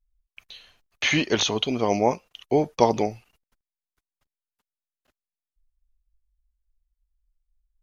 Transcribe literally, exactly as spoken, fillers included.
Puis elle se retourne vers moi: — Oh, pardon.